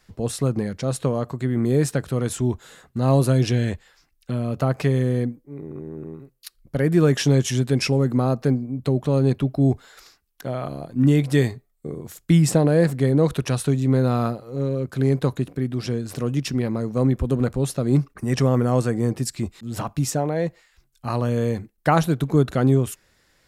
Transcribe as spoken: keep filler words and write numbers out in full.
poslednej a často ako keby miesta, ktoré sú naozaj, že uh, také um, predilekčné, čiže ten človek má ten, to ukladanie tuku uh, niekde vpísané v génoch, to často vidíme na uh, klientoch, keď prídu že s rodičmi a majú veľmi podobné postavy. Niečo máme naozaj geneticky zapísané, ale každé tukové tkanivo